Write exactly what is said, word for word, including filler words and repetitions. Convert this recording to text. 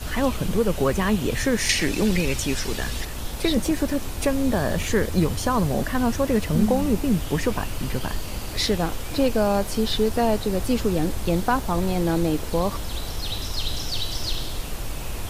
还有很多的国家也是使用这个技术的。这个技术它真的是有效的吗？我看到说这个成功率并不是百分之百。是的，这个其实在这个技术研研发方面呢，美国